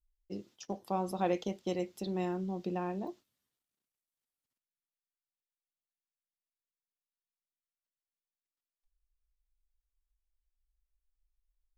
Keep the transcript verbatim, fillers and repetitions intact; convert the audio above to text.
çok fazla hareket gerektirmeyen hobilerle?